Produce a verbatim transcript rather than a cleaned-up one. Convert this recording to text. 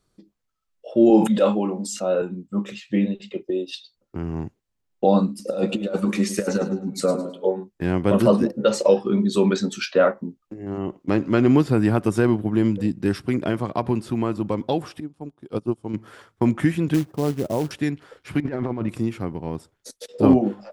hohe Wiederholungszahlen, wirklich wenig Gewicht Mhm. und äh, gehe da wirklich sehr, sehr behutsam mit um Ja, aber und das, versuche das auch irgendwie so ein bisschen zu stärken. ja, mein, meine Mutter, die hat dasselbe Problem, die, der springt einfach ab und zu mal so beim Aufstehen vom, Kü- also vom, vom Küchentisch quasi aufstehen, springt die einfach mal die Kniescheibe raus. So. Oh,